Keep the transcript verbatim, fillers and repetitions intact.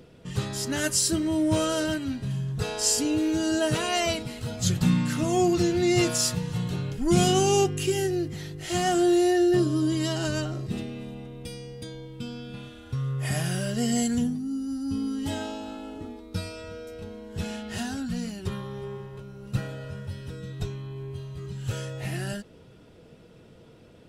It's not someone seen the light. It's cold and it's broken. Hallelujah. Hallelujah.